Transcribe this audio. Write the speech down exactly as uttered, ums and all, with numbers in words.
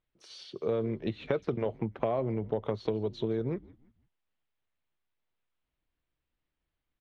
Ähm, ich hätte noch ein paar, wenn du Bock hast, darüber zu reden.